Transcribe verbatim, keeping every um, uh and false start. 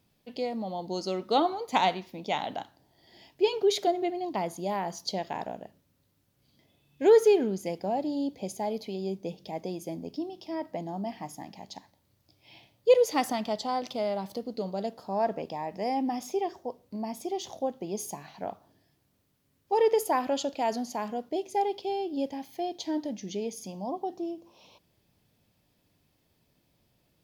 که مامان بزرگامون تعریف میکردن. بیاین گوش کنیم ببینین قضیه از چه قراره. روزی روزگاری پسری توی یه دهکده‌ای زندگی میکرد به نام حسن کچل. یه روز حسن کچل که رفته بود دنبال کار بگرده مسیر خو... مسیرش خورد به یه صحرا. وارد صحرا شد که از اون صحرا بگذره که یه دفعه چند تا جوجه سیمرغ رو دید